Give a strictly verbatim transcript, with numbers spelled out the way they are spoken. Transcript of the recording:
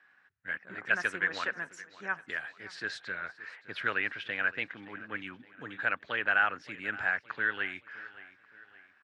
Right. I think that's the other big one. Shipments. Yeah. Yeah. It's just, uh, it's really interesting. And I think when, when you when you kind of play that out and see the impact clearly,